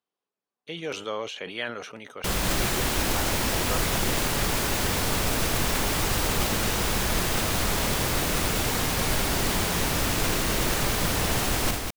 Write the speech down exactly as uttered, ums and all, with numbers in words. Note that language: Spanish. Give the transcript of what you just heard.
Ellos dos serían los únicos científicos para el mundo real.